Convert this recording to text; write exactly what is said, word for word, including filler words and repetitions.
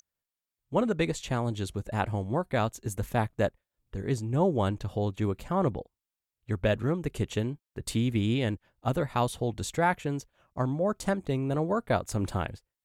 One of the biggest challenges with at-home workouts is the fact that there is no one to hold you accountable. Your bedroom, the kitchen, the T V, and other household distractions are more tempting than a workout sometimes,